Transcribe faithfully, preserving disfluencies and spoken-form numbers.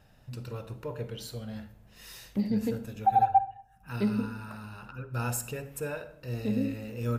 Ho trovato poche persone interessate a giocare a- al basket Mhm. e, e ho